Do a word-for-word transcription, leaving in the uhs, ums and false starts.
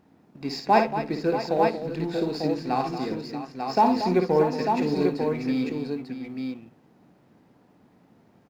Despite the Blizzard sought to do so since last year, some Singaporeans have chosen to remain.